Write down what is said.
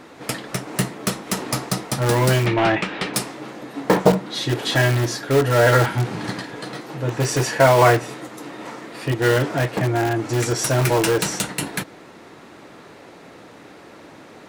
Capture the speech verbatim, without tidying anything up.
I ruined my cheap Chinese screwdriver, but this is how I figure I can uh, disassemble this.